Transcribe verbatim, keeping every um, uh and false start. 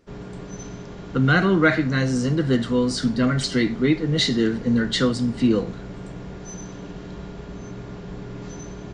The medal recognizes individuals who demonstrate great initiative in their chosen field.